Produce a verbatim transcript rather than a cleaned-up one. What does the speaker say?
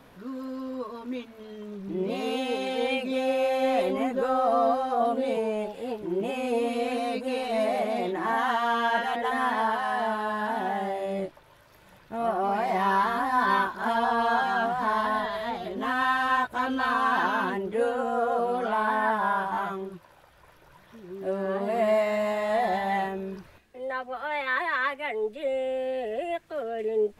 구민내겐 구민내겐 아라나이 오야 나가만두랑 음 나보야 간지 끓인